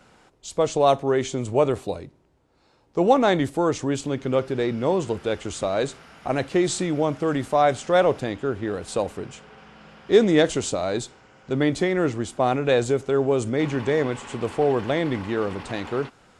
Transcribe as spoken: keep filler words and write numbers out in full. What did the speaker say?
Special Operations Weather Flight. The one ninety-first recently conducted a nose lift exercise on a K C one thirty-five Stratotanker here at Selfridge. In the exercise, the maintainers responded as if there was major damage to the forward landing gear of a tanker,